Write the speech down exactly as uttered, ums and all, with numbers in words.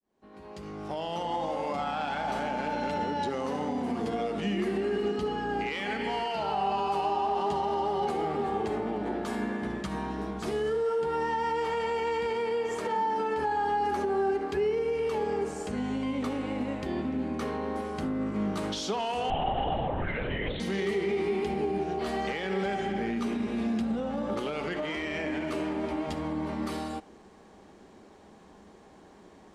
Oh, I don't love you anymore. To waste our lives would be a sin. So release me and let me love again.